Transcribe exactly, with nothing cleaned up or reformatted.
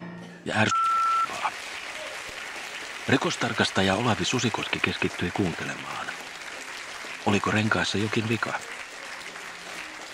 ja ärsyttävää. Rikostarkastaja Olavi Susikoski keskittyi kuuntelemaan. Oliko renkaissa jokin vika?